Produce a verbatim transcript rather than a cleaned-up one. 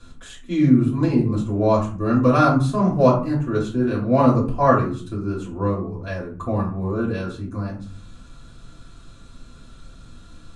Excuse me, Mister Washburn, but I'm somewhat interested in one of the parties to this row, added Cornwood as he glanced